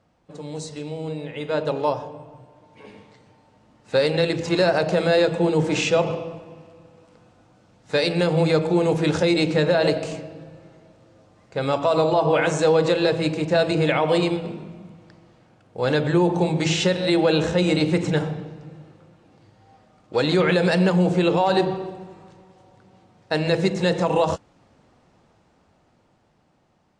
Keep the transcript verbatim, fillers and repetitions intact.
مسلمون عباد الله، فإن الابتلاء كما يكون في الشر فإنه يكون في الخير كذلك، كما قال الله عز وجل في كتابه العظيم: ونبلوكم بالشر والخير فتنة. وليعلم أنه في الغالب أن فتنة الرخاء